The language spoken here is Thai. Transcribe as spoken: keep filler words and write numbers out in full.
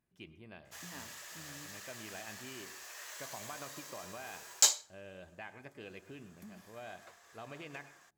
กลิ่นที่ไหนนะก็มีหลายอันที่เจ้าของบ้านต้องคิดก่อนว่าเออดักแล้วจะเกิดอะไรขึ้นนะครับเพราะว่าเราไม่ใช่นัก